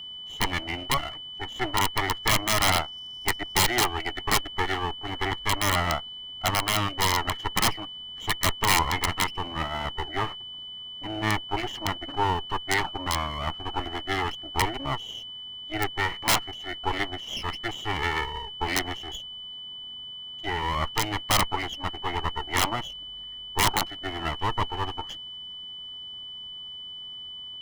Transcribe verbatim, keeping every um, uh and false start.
στο ενενήντα και σήμερα τελευταία μέρα για την περίοδο, για την πρώτη περίοδο που είναι τελευταία μέρα αναμένονται να ξεπεράσουν τις εκατό εγγραφές των παιδιών. Είναι πολύ σημαντικό το ότι έχουμε αυτό το κολυμβητήριο στην πόλη μας. Γίνεται μάθηση κολύμβησης, σωστής ε, κολύμβησης και αυτό είναι πάρα πολύ σημαντικό για τα παιδιά μας που έχουν αυτή τη δυνατότητα από τότε που